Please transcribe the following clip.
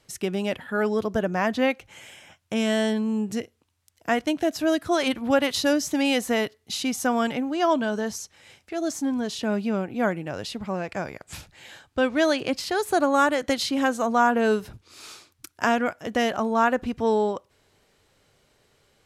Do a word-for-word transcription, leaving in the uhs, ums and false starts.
just giving it her little bit of magic. And I think that's really cool. It, what it shows to me is that she's someone, and we all know this. If you're listening to this show, you you already know this. You're probably like, oh yeah. But really, it shows that a lot of, that she has a lot of, that a lot of people